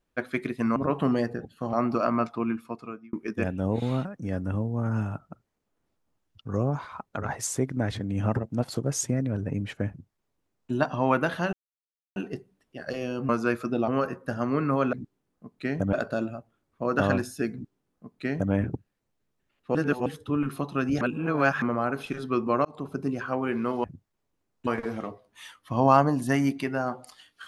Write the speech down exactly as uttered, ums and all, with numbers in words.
لك فكرة إن مراته ماتت فهو عنده أمل طول الفترة دي وقدر. يعني هو يعني هو راح راح السجن عشان يهرب نفسه بس يعني، ولا ايه؟ مش فاهم. لا هو دخل ات- يعني ما زي فضل هو اتهموه إن هو اللي أوكي تمام. قتلها. فهو دخل اه. السجن. أوكي. تمام. فضل طول الفترة دي كل واحد ما معرفش يثبت براءته فضل يحاول إن هو يهرب. فهو عامل زي كده